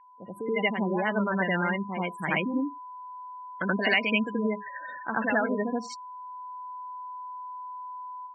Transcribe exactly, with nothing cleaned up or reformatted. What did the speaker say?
das Bild der Karrieremama der neuen Zeit zeichnen. Und vielleicht denkst du dir, ach Claudia, das